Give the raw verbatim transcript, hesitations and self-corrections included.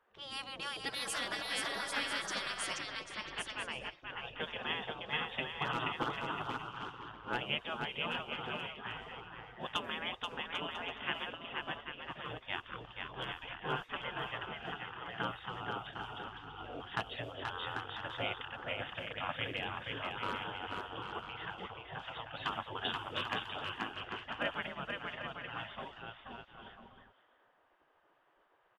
कि ये वीडियो इतना ज़्यादा वायरल हो जाएगा अचानक से क्योंकि मैं ये जो वीडियो वो तो मैंने तो मैंने क्या क्या